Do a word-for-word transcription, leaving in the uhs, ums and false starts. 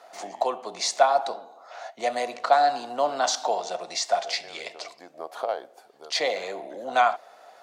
Fu il colpo di Stato, gli americani non nascosero di starci dietro. C'è una